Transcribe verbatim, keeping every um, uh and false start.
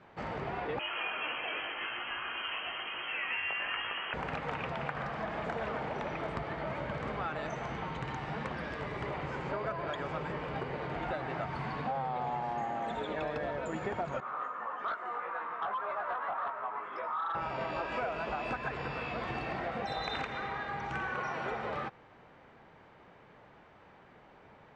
今ね、正月が良さめみたいに出た。ああ、えー、吹いてたんだ。あっこやなんか朝会とか。